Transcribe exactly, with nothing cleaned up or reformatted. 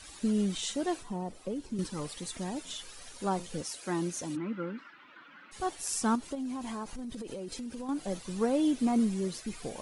He should have had eighteen toes to stretch, like his friends and neighbors. But something had happened to the eighteenth one a great many years before.